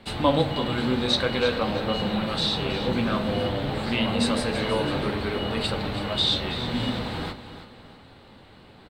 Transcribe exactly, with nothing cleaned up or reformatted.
まあ、もっとドリブルで仕掛けられたのだと思いますし、オビナもフリーにさせるようなドリブルもできたと思いますし。